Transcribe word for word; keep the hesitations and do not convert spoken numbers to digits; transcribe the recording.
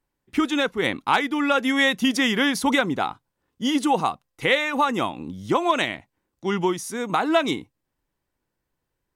표준 에프엠 아이돌 라디오의 디제이를 소개합니다. 이 조합 대환영 영원해 꿀보이스 말랑이.